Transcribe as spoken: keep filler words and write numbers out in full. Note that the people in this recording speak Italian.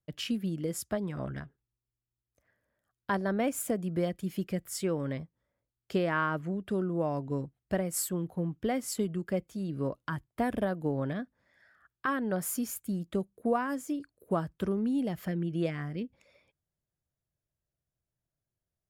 civile spagnola. Alla messa di beatificazione, che ha avuto luogo presso un complesso educativo a Tarragona, hanno assistito quasi quattromila familiari